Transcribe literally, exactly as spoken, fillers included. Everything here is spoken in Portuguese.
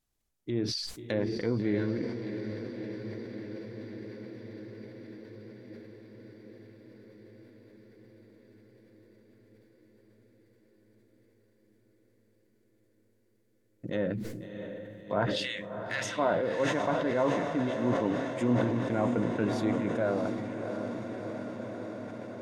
Isso, é, eu vi, eu vi. É, parte. Essa, hoje a parte legal é que eles lutam juntos no final pra, pra destruir aquele cara lá.